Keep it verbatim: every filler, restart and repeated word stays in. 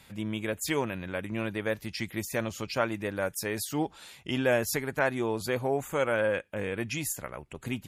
di immigrazione nella riunione dei vertici cristiano-sociali della C S U. Il segretario Seehofer eh, registra l'autocritica